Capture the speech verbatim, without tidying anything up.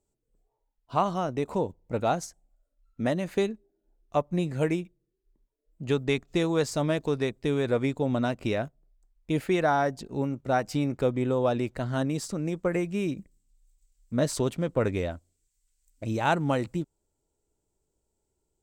हाँ हाँ देखो प्रकाश, मैंने फिर अपनी घड़ी जो देखते हुए समय को देखते हुए रवि को मना किया कि फिर आज उन प्राचीन कबीलों वाली कहानी सुननी पड़ेगी। मैं सोच में पड़ गया, यार मल्टी